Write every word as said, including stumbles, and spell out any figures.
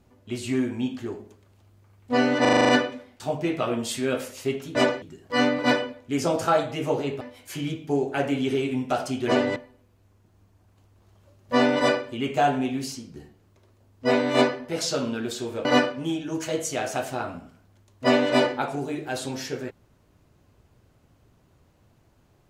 les yeux mi-clos, trempés par une sueur fétide, les entrailles dévorées par Filippo a déliré une partie de la nuit. Il est calme et lucide. Personne ne le sauvera, ni Lucrezia, sa femme, accourue à son chevet.